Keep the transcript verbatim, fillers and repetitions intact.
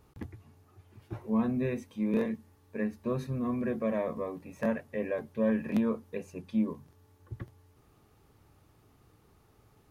Juan de Esquivel prestó su nombre para bautizar el actual río Esequibo.